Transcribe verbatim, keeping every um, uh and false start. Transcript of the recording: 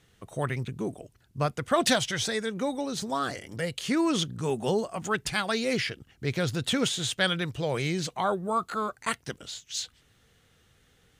according to Google. But the protesters say that Google is lying. They accuse Google of retaliation because the two suspended employees are worker activists.